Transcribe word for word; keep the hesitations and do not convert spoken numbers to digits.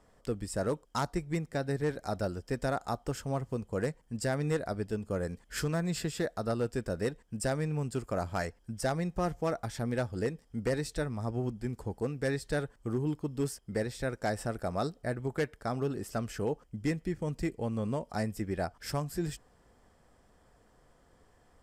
বিচারক আতিক বিন কাদেরের আদালতে তারা আত্মসমর্পণ করে জামিনের আবেদন করেন। শুনানি শেষে আদালতে তাদের জামিন মঞ্জুর করা হয়। জামিন পাওয়ার পর আসামিরা হলেন barrister Mahbubuddin Khokon, barrister Ruhul Kuddus, barrister Kaiser Kamal, advocate Kamrul Islam সহ বিএনপিপন্থী অন্যান্য আইনজীবীরা। সংশ্লিষ্ট